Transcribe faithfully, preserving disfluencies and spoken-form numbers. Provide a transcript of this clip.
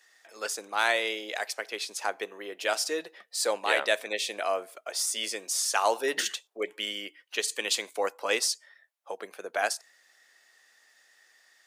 Listen, my expectations have been readjusted, so my yeah. definition of a season salvaged would be just finishing fourth place, hoping for the best.